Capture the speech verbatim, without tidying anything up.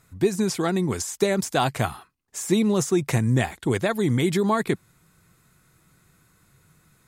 Business running with Stamps dot com. Seamlessly connect with every major market.